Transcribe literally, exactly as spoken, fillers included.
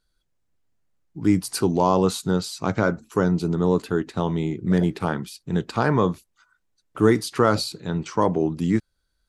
leads to lawlessness. I've had friends in the military tell me many times, in a time of great stress and trouble, do you